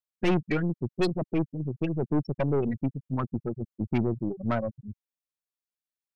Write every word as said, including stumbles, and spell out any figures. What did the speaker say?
Patreon, suscríbanse a Patreon, suscríbanse a Twitch, sacando beneficios como episodios exclusivos y llamadas.